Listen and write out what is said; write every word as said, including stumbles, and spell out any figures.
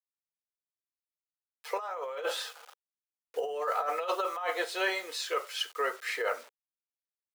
Flowers or another magazine subscription.